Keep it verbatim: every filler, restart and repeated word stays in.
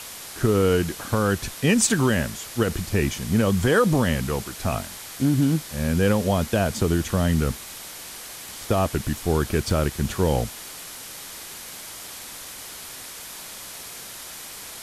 could hurt Instagram's reputation, you know, their brand over time. Mm-hmm. And they don't want that, so they're trying to stop it before it gets out of control.